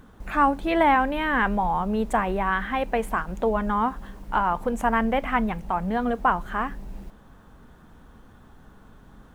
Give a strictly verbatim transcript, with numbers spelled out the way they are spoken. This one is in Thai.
คราวที่แล้วเนี่ยหมอมีจ่ายยาให้ไปสามตัวเนาะคุณสนันได้ทานอย่างต่อเนื่องหรือเปล่าคะ